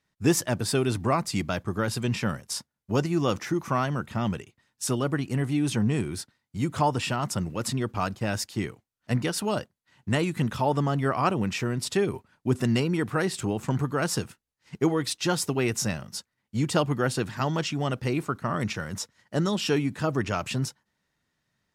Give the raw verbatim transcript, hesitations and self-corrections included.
This episode is brought to you by Progressive Insurance. Whether you love true crime or comedy, celebrity interviews or news, you call the shots on what's in your podcast queue. And guess what? Now you can call them on your auto insurance too with the Name Your Price tool from Progressive. It works just the way it sounds. You tell Progressive how much you want to pay for car insurance, and they'll show you coverage options.